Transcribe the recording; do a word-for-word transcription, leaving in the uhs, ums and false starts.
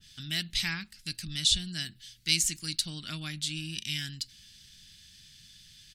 MedPAC, the commission that basically told O I G and